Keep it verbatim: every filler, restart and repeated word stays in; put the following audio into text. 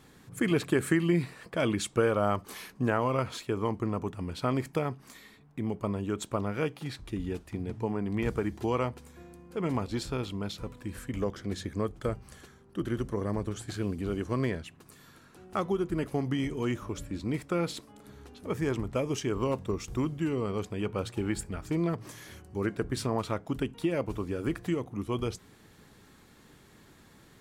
Φίλες και φίλοι, καλησπέρα. Μια ώρα σχεδόν πριν από τα μεσάνυχτα. Είμαι ο Παναγιώτης Παναγάκης και για την επόμενη μία περίπου ώρα θα είμαι μαζί σας μέσα από τη φιλόξενη συχνότητα του τρίτου προγράμματος της ελληνικής ραδιοφωνίας. Ακούτε την εκπομπή «Ο ήχος της νύχτας» σε απευθείας μετάδοση εδώ από το στούντιο, εδώ στην Αγία Παρασκευή στην Αθήνα. Μπορείτε επίσης να μας ακούτε και από το διαδίκτυο ακολουθώντας